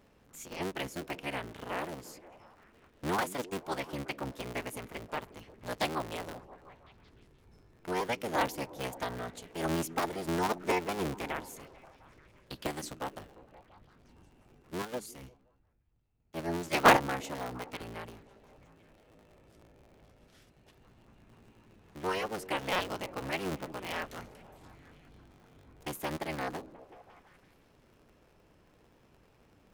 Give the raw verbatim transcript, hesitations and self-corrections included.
Siempre supe que eran raros. No es el tipo de gente con quien debes enfrentarte. No tengo miedo. Puede quedarse aquí esta noche, pero mis padres no deben enterarse. ¿Y qué de su pata? No lo sé. Debemos llevar a Marshall a un veterinario. Voy a buscarle algo de comer y un poco de agua. ¿Está entrenado?